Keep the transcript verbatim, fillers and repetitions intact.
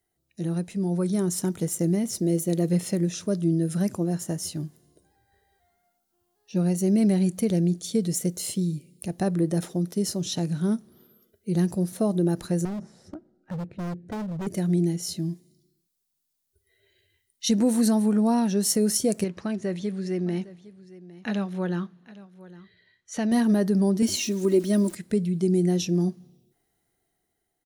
Elle aurait pu m'envoyer un simple S M S, mais elle avait fait le choix d'une vraie conversation. J'aurais aimé mériter l'amitié de cette fille, capable d'affronter son chagrin et l'inconfort de ma présence avec une telle détermination. J'ai beau vous en vouloir, je sais aussi à quel point Xavier vous aimait. Alors voilà. Sa mère m'a demandé si je voulais bien m'occuper du déménagement.